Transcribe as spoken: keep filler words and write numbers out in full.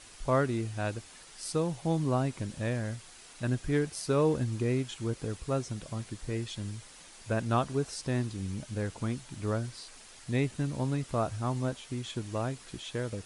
party had so homelike an air, and appeared so engaged with their pleasant occupation, that notwithstanding their quaint dress, Nathan only thought how much he should like to share their